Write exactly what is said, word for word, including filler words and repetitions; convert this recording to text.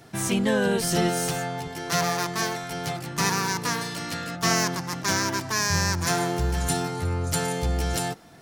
Nurses.